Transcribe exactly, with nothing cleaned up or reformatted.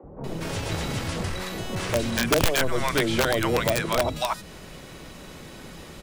And you definitely want to make sure you don't want to get hit by the block.